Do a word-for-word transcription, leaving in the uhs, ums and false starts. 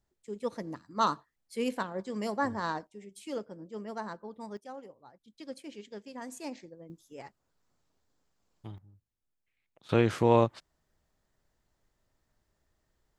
就就很难嘛，所以反而就没有办法，就是去了可能就没有办法沟通和交流了。这这个确实是个非常现实的问题。嗯，所以说。